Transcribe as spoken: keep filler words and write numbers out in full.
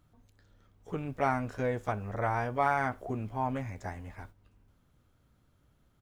คุณปรางเคยฝันร้ายว่าคุณพ่อไม่หายใจไหมครับ